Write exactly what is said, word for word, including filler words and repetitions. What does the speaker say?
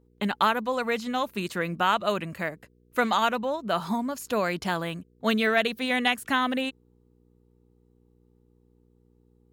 an Audible original featuring Bob Odenkirk. From Audible, the home of storytelling. When you're ready for your next comedy,